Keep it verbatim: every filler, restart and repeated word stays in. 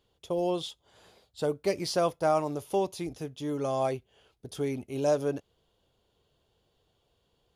tours. So get yourself down on the fourteenth of July between eleven